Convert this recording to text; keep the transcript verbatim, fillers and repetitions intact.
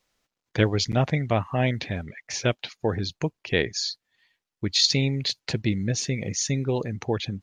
There was nothing behind him except for his bookcase, which seemed to be missing a single important